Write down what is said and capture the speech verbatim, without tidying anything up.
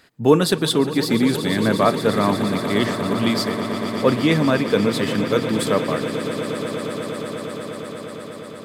Bonus episode की series में मैं बात कर रहा हूं निकेश मुरली से और ये हमारी कन्वर्सेशन का दूसरा पार्ट है।